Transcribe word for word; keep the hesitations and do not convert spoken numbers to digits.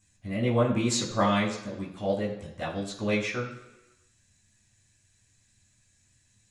Can anyone be surprised that we called it the Devil's Glacier?